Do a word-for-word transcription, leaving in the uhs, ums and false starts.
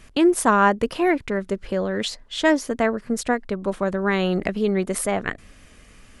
Inside, the character of the pillars shows that they were constructed before the reign of Henry the Seventh.